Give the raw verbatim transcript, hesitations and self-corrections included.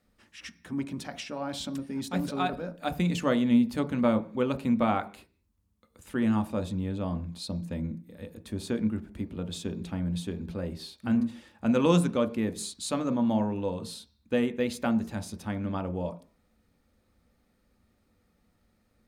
Can we contextualize some of these things I th- a little I, bit? I think it's right. You know, you're talking about, we're looking back three and a half thousand years on something uh, to a certain group of people at a certain time in a certain place. Mm-hmm. And and the laws that God gives, some of them are moral laws. They they stand the test of time no matter what.